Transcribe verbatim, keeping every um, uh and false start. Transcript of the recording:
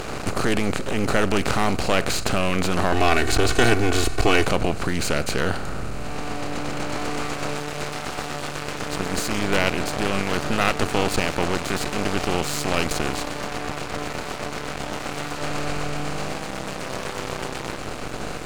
creating incredibly complex tones and harmonics. So let's go ahead and just play a couple presets here. So you see that it's dealing with not the full sample, but just individual slices.